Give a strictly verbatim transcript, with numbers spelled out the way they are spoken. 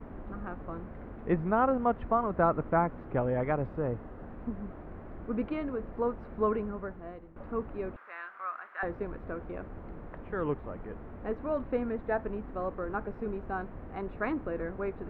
I'll have fun. It's not as much fun without the facts, Kelly, I gotta say. We begin with floats floating overhead in Tokyo, Japan. Or I assume it's Tokyo. Sure looks like it. As world-famous Japanese developer Nakasumi-san and translator wave to the